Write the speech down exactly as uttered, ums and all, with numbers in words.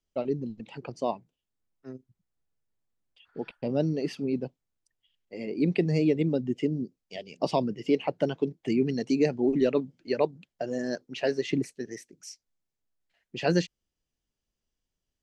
عليه ان الامتحان كان صعب. مم. وكمان اسمه ايه ده، آه، يمكن هي دي المادتين يعني اصعب مادتين. حتى انا كنت يوم النتيجه بقول يا رب يا رب انا مش عايز اشيل statistics، مش عايز اشيل